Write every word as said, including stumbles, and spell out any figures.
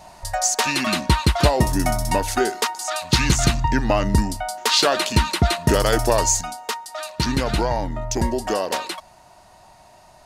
Speedy, Calvin, Mafet, G C, Emmanuel, Shaki, Garai Pasi, Junior Brown, Tongo Gara.